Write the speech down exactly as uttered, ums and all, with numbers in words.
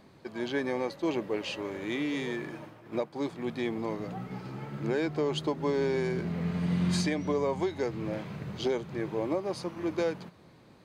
Движение у нас тоже большое и наплыв людей много. Для этого, чтобы всем было выгодно, жертв не было, надо соблюдать